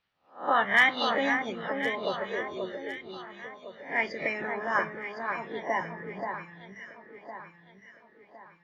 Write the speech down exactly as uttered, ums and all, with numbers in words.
ก่อนหน้านี้ก็ยังเห็นเขาดูปกติอยู่ใครจะไปรู้ล่ะว่าเขาคิดแบบนั้น